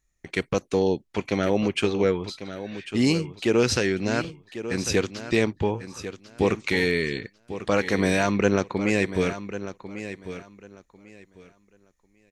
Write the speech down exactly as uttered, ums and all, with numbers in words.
quepa todo, porque me hago muchos huevos. Y quiero desayunar en cierto tiempo, porque para que me dé hambre en la comida y poder